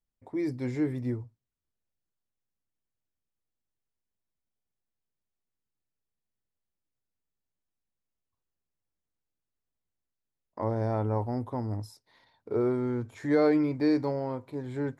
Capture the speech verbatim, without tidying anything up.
Quiz de jeux vidéo. Ouais, alors on commence. Euh, tu as une idée dans quel jeu